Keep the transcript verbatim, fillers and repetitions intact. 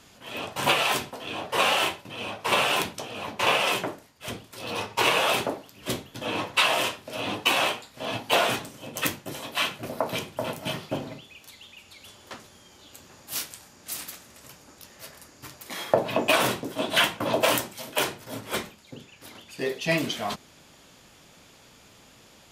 See, it changed on.